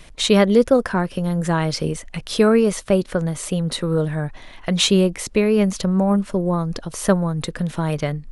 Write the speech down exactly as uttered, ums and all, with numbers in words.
She had little carking anxieties, a curious faithfulness seemed to rule her, and she experienced a mournful want of someone to confide in.